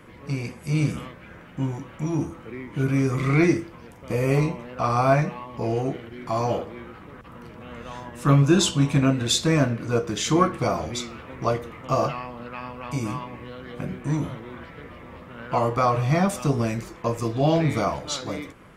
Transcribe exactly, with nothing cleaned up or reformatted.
E, E, U, U, R, R, A, I, O, O. From this we can understand that the short vowels, like A, E, and U, are about half the length of the long vowels, like